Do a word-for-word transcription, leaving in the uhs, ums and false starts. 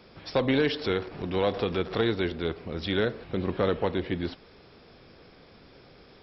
Stabilește o durată de treizeci de zile pentru care poate fi dispus